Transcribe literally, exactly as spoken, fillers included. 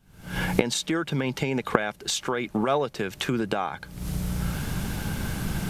and steer to maintain the craft straight relative to the dock.